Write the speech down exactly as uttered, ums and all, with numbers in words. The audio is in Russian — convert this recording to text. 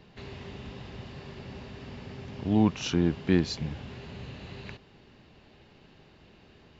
лучшие песни